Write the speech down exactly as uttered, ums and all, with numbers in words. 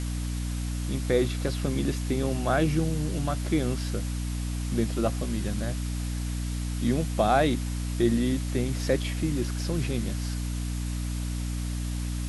impede que as famílias tenham mais de um, uma criança dentro da família, né? E um pai, ele tem sete filhas que são gêmeas.